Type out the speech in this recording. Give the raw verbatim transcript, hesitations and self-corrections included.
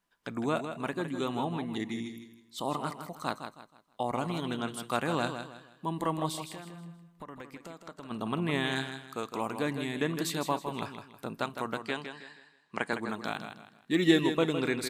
Kedua, mereka juga mau menjadi seorang advokat, orang yang dengan sukarela mempromosikan produk kita ke teman-temannya, ke keluarganya, dan ke siapapun lah tentang produk yang mereka gunakan. Jadi jangan lupa dengerin